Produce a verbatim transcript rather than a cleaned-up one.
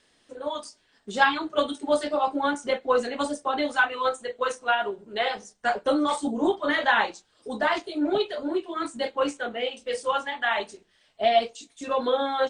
minutos, já é um produto que você coloca um antes e depois ali. Vocês podem usar meu antes e depois, claro, né? Tá no nosso grupo, né, Dait? O Dait tem muito, muito antes e depois também, de pessoas, né, Dait? É, tirou mancha,